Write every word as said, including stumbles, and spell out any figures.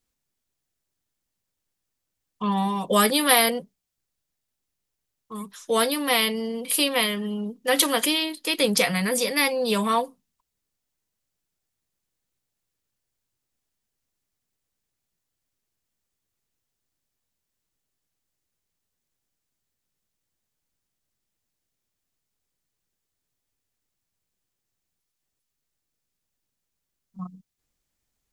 Ờ, ủa nhưng mà ờ, ủa nhưng mà khi mà nói chung là cái cái tình trạng này nó diễn ra nhiều không?